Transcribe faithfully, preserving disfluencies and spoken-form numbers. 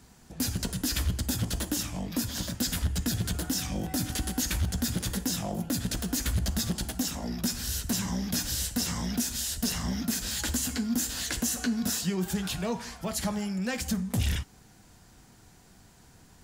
You think you know what's coming next?